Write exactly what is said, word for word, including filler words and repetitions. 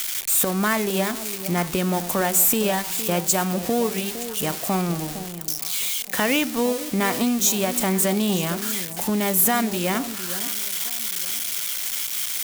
Somalia na Demokrasia ya Jamhuri ya Kongo. Karibu na nchi ya Tanzania kuna Zambia,